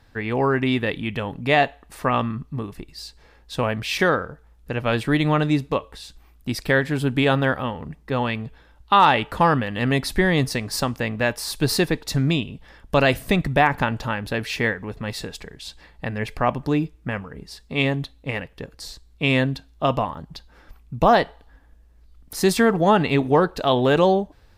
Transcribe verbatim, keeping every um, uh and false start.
superiority that you don't get from movies. So I'm sure that if I was reading one of these books, these characters would be on their own, going, I, Carmen, am experiencing something that's specific to me, but I think back on times I've shared with my sisters, and there's probably memories, and anecdotes, and a bond. But Sisterhood one, it worked a little